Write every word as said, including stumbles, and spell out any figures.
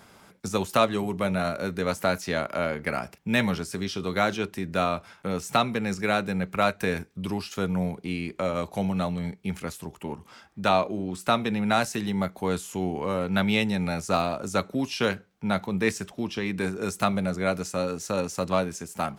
zaustavlja urbana devastacija uh, grada. Ne može se više događati da uh, stambene zgrade ne prate društvenu i uh, komunalnu infrastrukturu. Da u stambenim naseljima koje su uh, namijenjene za, za kuće, nakon deset kuća ide stambena zgrada sa, sa, sa dvadeset stanova.